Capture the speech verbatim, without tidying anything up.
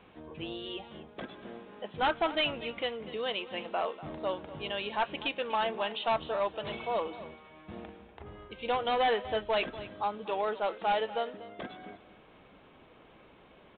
the... It's not something you can do anything about. So, you know, you have to keep in mind when shops are open and closed. If you don't know that, it says, like, on the doors outside of them.